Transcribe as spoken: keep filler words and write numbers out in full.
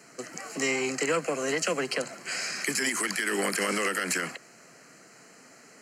¿De interior por derecha o por izquierda? ¿Qué te dijo el Tero cuando te mandó a la cancha?